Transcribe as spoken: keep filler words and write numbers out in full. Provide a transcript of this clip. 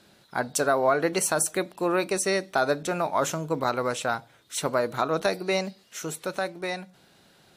আর যারা already subscribe করে রেখেছে তাদের জন্য অসংখ্য ভালোবাসা। সবাই ভালো থাকবেন, সুস্থ থাকবেন।